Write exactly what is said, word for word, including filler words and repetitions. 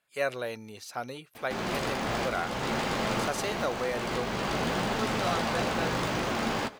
एयारलाइननि सानै फ्लाइट एटेन्डेन्टफोरा सासे दावबायारिखौ